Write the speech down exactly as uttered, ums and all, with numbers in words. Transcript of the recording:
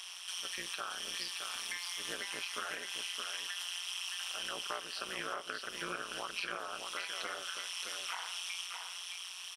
a few times, a few times to get it just right, just right. I know probably some of you out there can do it in one shot, but uh,